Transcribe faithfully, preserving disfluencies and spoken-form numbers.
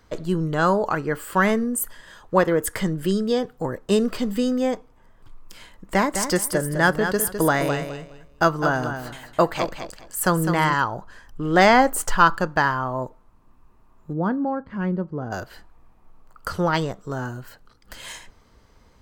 that you know are your friends, whether it's convenient or inconvenient, that's, that's just, just another, another display, display of love. Of love. Okay, okay. So, so now let's talk about one more kind of love, client love.